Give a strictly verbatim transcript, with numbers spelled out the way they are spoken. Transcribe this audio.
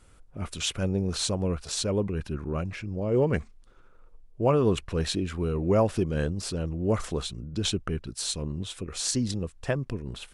after spending the summer at a celebrated ranch in Wyoming, one of those places where wealthy men send worthless and dissipated sons for a season of temperance